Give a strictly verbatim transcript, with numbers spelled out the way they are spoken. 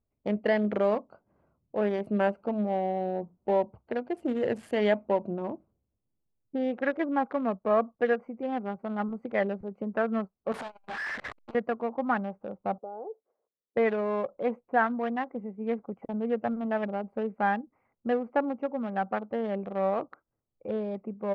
¿Entra en rock o es más como pop? Creo que sí, es- sería pop, ¿no? Sí, creo que es más como pop, pero sí tienes razón, la música de los ochentas nos, o sea, le tocó como a nuestros papás, pero es tan buena que se sigue escuchando. Yo también, la verdad, soy fan. Me gusta mucho como la parte del rock, eh, tipo